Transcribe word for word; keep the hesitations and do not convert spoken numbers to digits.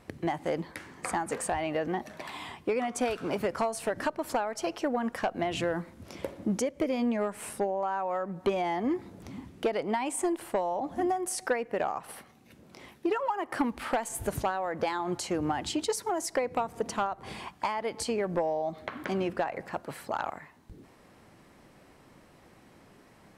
method. Sounds exciting, doesn't it? You're going to take, if it calls for a cup of flour, take your one cup measure, dip it in your flour bin, get it nice and full, and then scrape it off. You don't want to compress the flour down too much. You just want to scrape off the top, add it to your bowl, and you've got your cup of flour.